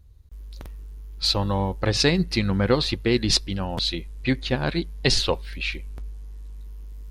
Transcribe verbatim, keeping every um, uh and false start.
Sono presenti numerosi peli spinosi più chiari e soffici.